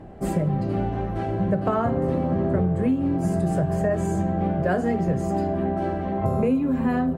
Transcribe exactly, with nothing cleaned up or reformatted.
The path from dreams to success does exist. May you have